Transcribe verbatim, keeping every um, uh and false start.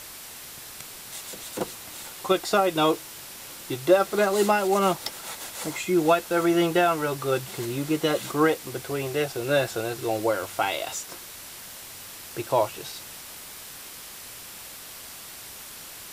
Quick side note, you definitely might want to make sure you wipe everything down real good, because you get that grit in between this and this and it's going to wear fast. Be cautious.